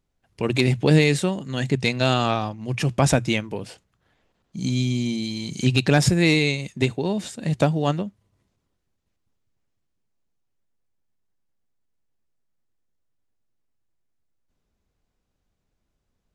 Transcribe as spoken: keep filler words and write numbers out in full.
porque después de eso no es que tenga muchos pasatiempos. ¿Y, y qué clase de, de juegos estás jugando?